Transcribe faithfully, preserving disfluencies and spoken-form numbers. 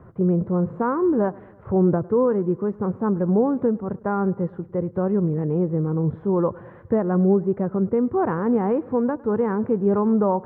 Divertimento Ensemble, fondatore di questo ensemble molto importante sul territorio milanese, ma non solo, per la musica contemporanea, e fondatore anche di Rondò,